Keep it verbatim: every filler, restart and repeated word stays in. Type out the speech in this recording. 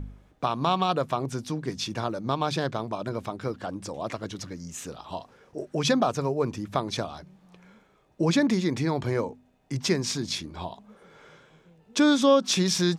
把妈妈的房子租给其他人，妈妈现在想把那个房客赶走啊，大概就这个意思了哈。我我先把这个问题放下来，我先提醒听众朋友一件事情哈，就是说其实